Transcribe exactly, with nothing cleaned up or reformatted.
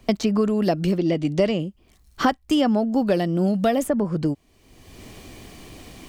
ಚಿಗುರು ಲಭ್ಯವಿಲ್ಲದಿದ್ದರೆ ಹತ್ತಿಯ ಮೊಗ್ಗುಗಳನ್ನು ಬಳಸಬಹುದು.